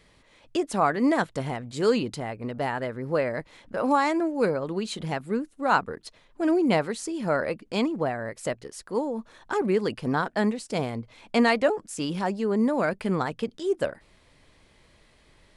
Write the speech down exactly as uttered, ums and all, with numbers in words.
It's hard enough to have Julia tagging about everywhere, but why in the world we should have Ruth Roberts when we never see her anywhere except at school, I really cannot understand, and I don't see how you and Nora can like it either.